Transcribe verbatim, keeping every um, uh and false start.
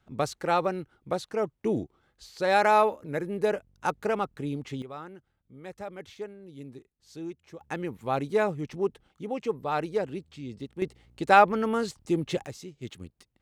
بسکرٛاون Bhaskara two, سیاراو Narendra اکرم اکریم چھِ یِوان میتھا mathematician یِہنٛدِ سۭتۍ چھُ اَسہِ واریاہ ہیوٚچھمُت یِمو چھِ واریاہ رٕتۍ چیٖز دِتمٕتۍ کِتابن منٛز تِم چھِ اَسہِ ہیٚچھمٕتۍ